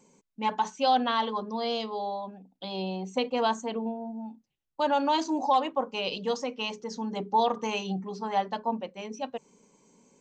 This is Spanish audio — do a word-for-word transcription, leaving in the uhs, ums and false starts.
me apasiona algo nuevo, eh, sé que va a ser un, bueno, no es un hobby porque yo sé que este es un deporte incluso de alta competencia, pero